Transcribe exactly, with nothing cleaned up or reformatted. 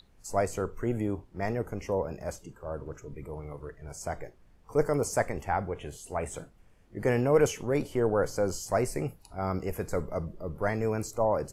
Slicer, Preview, Manual Control, and S D card, which we'll be going over in a second. Click on the second tab, which is Slicer. You're going to notice right here where it says Slicing, um, if it's a, a, a brand new install, it's